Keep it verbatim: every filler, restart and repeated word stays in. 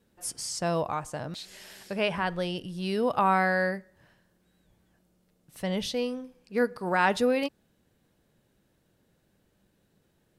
That's so awesome. Okay, Hadley, you are finishing, you're graduating